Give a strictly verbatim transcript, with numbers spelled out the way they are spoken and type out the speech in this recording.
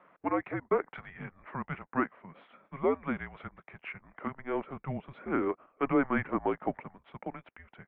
When I came back to the inn for a bit of breakfast, the landlady was in the kitchen combing out her daughter's hair, and I made her my compliments upon its beauty.